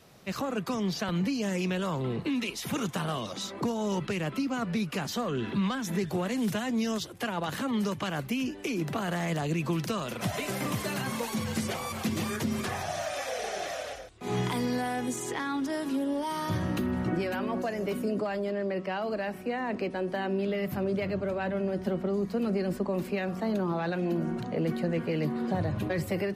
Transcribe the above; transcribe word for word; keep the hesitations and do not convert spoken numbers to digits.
Mejor con sandía y melón. Disfrútalos. Cooperativa Vicasol. Más de cuarenta años trabajando para ti y para el agricultor. Disfruta la bolsa. I love the sound of your laugh. Llevamos cuarenta y cinco años en el mercado gracias a que tantas miles de familias que probaron nuestros productos nos dieron su confianza y nos avalan el hecho de que les gustara. El secreto